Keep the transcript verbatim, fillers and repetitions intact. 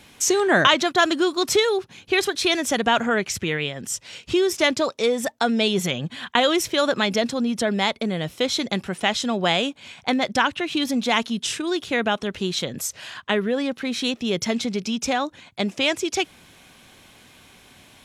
sooner. I jumped onto Google too. Here's what Shannon said about her experience. Hughes Dental is amazing. I always feel that my dental needs are met in an efficient and professional way, and that Doctor Hughes and Jackie truly care about their patients. I really appreciate the attention to detail and fancy technology.